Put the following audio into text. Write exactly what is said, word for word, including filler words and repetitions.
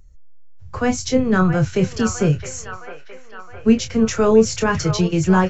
Question number fifty-six. Which control strategy is likely